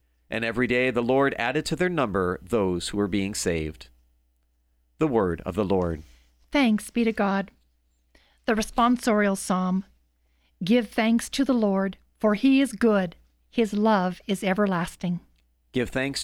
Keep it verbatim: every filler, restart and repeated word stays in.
And every day the Lord added to their number those who were being saved. The word of the Lord. Thanks be to God. The responsorial psalm. Give thanks to the Lord, for he is good. His love is everlasting. Give thanks